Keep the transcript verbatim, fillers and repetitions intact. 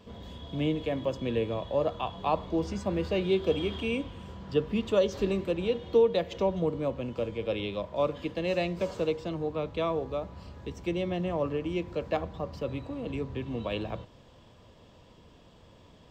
Main campus मिलेगा। और आ, आप कोशिश हमेशा ये करिए कि जब भी चॉइस फिलिंग करिए तो डेस्कटॉप मोड में ओपन करके करिएगा। और कितने रैंक तक सिलेक्शन होगा, क्या होगा, इसके लिए मैंने ऑलरेडी एक टैप आप सभी को एलियो अपडेट मोबाइल ऐप